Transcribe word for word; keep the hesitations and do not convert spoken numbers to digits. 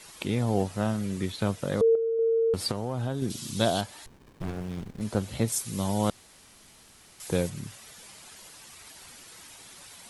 اوكي هو فعلا بيشتغل في اي وقت، بس هو هل بقى يعني انت بتحس ان هو ت-